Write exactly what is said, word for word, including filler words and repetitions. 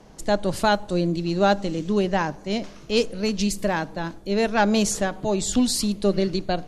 È stato fatto individuate le due date e registrata e verrà messa poi sul sito del Dipartimento.